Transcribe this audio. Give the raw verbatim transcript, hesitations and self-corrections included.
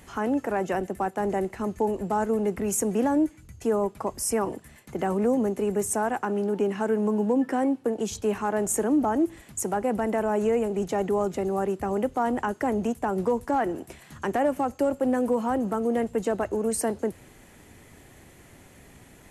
H A N Kerajaan Tempatan dan Kampung Baru Negeri Sembilan, Teo Kok Siong. Terdahulu, Menteri Besar Aminuddin Harun mengumumkan pengisytiharan Seremban sebagai bandaraya yang dijadual Januari tahun depan akan ditangguhkan. Antara faktor penangguhan bangunan pejabat urusan penting